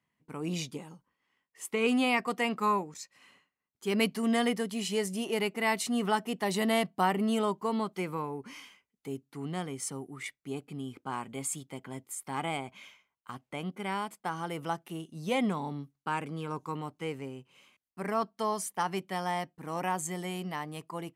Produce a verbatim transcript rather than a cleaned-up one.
Projížděl. Stejně jako ten kouř. Těmi tunely totiž jezdí i rekreační vlaky tažené parní lokomotivou. Ty tunely jsou už pěkných pár desítek let staré a tenkrát tahaly vlaky jenom parní lokomotivy. Proto stavitelé prorazili na několik